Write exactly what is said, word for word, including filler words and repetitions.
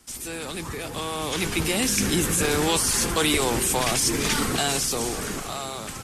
The Olympi- uh, Olympic Games, it uh, was Rio for us, uh, so. Uh